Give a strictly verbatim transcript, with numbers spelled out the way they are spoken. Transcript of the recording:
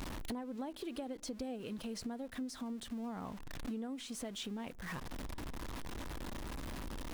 And I would like you to get it today in case Mother comes home tomorrow. You know she said she might, perhaps.